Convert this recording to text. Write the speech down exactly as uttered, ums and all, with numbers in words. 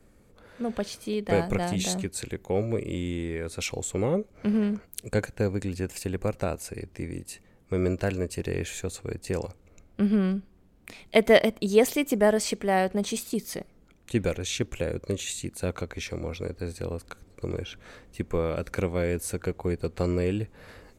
Ну, почти, да. Практически да, да. целиком и сошел с ума. Угу. Как это выглядит в телепортации? Ты ведь моментально теряешь все свое тело. Угу. Это, это если тебя расщепляют на частицы. Тебя расщепляют на частицы. А как еще можно это сделать, как ты думаешь? Типа открывается какой-то тоннель,